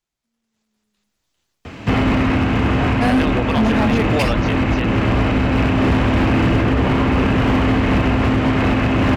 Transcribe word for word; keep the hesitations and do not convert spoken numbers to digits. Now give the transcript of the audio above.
反正我们老师已经过了，进进。